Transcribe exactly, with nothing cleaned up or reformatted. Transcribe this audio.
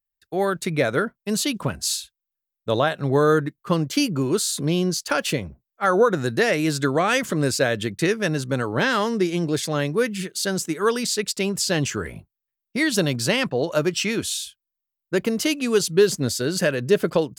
or together in sequence. The Latin word contigus means touching. Our word of the day is derived from this adjective and has been around the English language since the early sixteenth century. Here's an example of its use. The contiguous businesses had a difficult